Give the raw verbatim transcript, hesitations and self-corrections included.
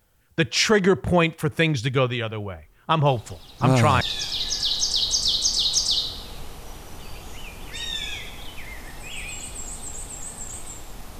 the trigger point for things to go the other way. I'm hopeful. I'm oh. trying.